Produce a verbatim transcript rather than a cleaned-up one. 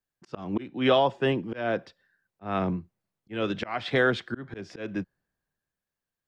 song. We we all think that, um, you know, the Josh Harris group has said that